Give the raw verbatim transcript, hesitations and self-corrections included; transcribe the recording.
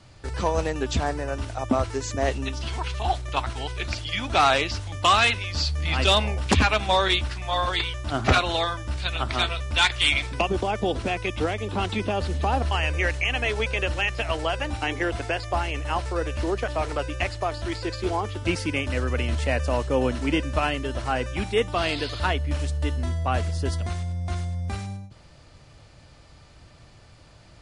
calling in to chime in about this, Matt. And it's your fault, Doc Wolf. It's you guys who buy these these I dumb know. Katamari, Kamari, uh-huh. Catalarm, kind of, uh-huh. kind of that game. Bobby Blackwolf back at DragonCon two thousand five. I am here at Anime Weekend Atlanta eleven. I'm here at the Best Buy in Alpharetta, Georgia, talking about the Xbox three sixty launch. D C Nate and everybody in chat's all going, we didn't buy into the hype. You did buy into the hype, you just didn't buy the system.